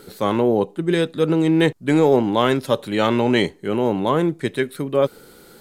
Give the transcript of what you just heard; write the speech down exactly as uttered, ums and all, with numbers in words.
Sanoatly biletleriniň inni diňe online satylýanlygyny, ýöne online petek sowdasy